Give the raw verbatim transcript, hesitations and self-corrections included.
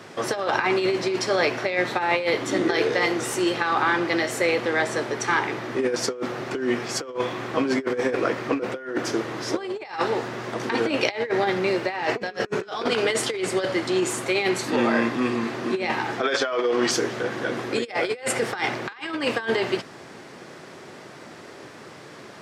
So I needed you to like clarify it to like then see how I'm gonna say it the rest of the time. Yeah, so three. So I'm just giving a hint, like I'm the third too. So. Well, yeah. Well, I think everyone knew that. The, the only mystery is what the G stands for. Mm-hmm, mm-hmm. Yeah. I'll let y'all go research that. Yeah, you guys could find it. I only found it because